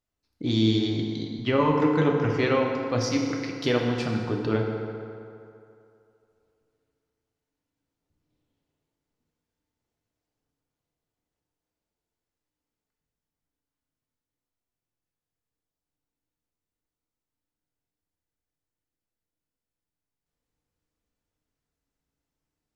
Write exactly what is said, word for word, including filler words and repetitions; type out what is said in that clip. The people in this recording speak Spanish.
Y yo creo que lo prefiero un poco así porque quiero mucho a mi cultura.